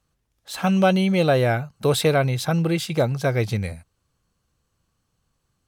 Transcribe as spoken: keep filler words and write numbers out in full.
सानबानि मेलाया दसेरानि सानब्रै सिगां जागायजेनो।